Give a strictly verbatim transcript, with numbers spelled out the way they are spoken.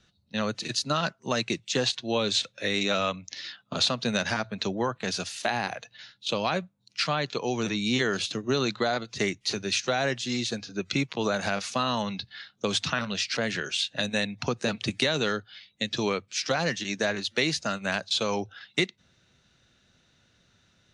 You know, it's it's not like it just was a um, uh, something that happened to work as a fad. So I've tried to, over the years, to really gravitate to the strategies and to the people that have found those timeless treasures, and then put them together into a strategy that is based on that. So it